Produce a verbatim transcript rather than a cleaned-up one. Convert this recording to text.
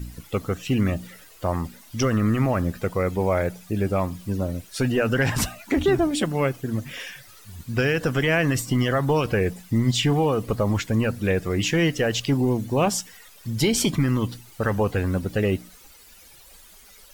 Только в фильме там Джонни Мнемоник такое бывает. Или там, не знаю, Судья Дред. Какие там еще бывают фильмы? Да это в реальности не работает. Ничего, потому что нет для этого. Еще эти очки Google Glass десять минут работали на батарейке.